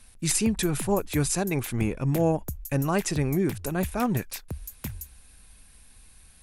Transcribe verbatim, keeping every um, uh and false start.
You seem to have thought you're sending for me a more enlightening move than I found it.